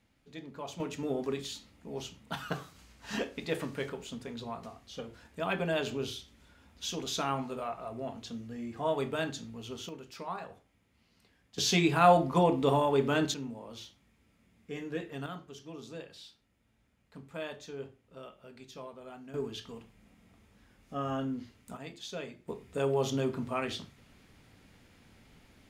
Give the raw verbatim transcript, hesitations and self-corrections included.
It didn't cost much more, but it's awesome. Different pickups and things like that. So the Ibanez was the sort of sound that I, I want, and the Harley Benton was a sort of trial to see how good the Harley Benton was in the, an amp as good as this compared to a, a guitar that I know is good. And I hate to say it, but there was no comparison.